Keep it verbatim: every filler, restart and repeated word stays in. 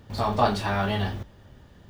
ซ้อมตอนเช้าเนี่ยนะ